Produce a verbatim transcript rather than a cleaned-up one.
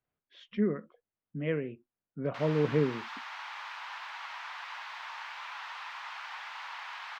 Stuart, Mary: The Hollow Hills.